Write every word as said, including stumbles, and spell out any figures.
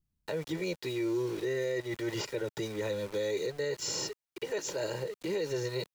I'm giving it to you, then you do this kind of thing behind my back, and that's, it hurts lah. It hurts, doesn't it?